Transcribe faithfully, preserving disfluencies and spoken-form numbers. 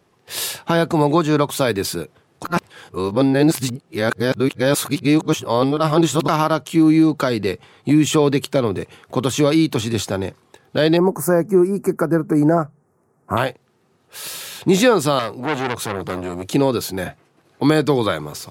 早くもごじゅうろくさいです。ウブンネンスややどやすきゆこしあのらはんしとたはら級友会で優勝できたので今年はいい年でしたね。来年も草野球いい結果出るといいな。はい。西山さんごじゅうろくさいの誕生日昨日ですね。おめでとうございます。